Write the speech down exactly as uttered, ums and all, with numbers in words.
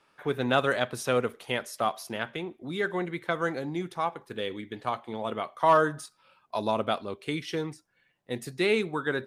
With another episode of Can't Stop Snapping. We are going to be covering a new topic today. We've been talking a lot about cards, a lot about locations, and today we're going to